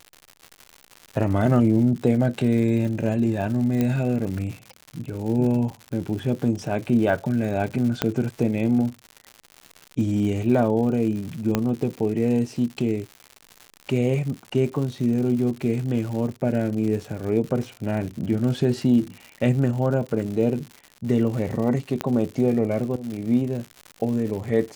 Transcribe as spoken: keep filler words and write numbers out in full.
Hermano, hay un tema que en realidad no me deja dormir. Yo me puse a pensar que ya con la edad que nosotros tenemos y es la hora y yo no te podría decir que qué es, qué considero yo que es mejor para mi desarrollo personal. Yo no sé si es mejor aprender de los errores que he cometido a lo largo de mi vida o de los éxitos.